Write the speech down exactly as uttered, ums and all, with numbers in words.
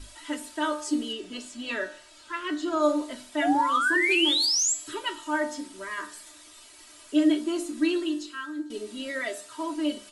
has felt to me this year fragile, ephemeral, something that's kind of hard to grasp. In this really challenging year as COVID